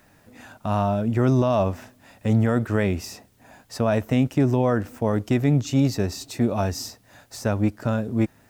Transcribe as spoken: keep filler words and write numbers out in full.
uh, your love and your grace. So I thank you, Lord, for giving Jesus to us so that we can, we